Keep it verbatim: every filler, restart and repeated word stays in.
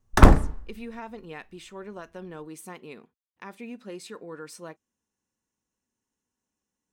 If you haven't yet, be sure to let them know we sent you. After you place your order, select